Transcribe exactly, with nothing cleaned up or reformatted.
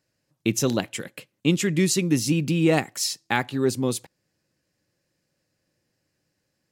It's electric. Introducing the Z D X, Acura's most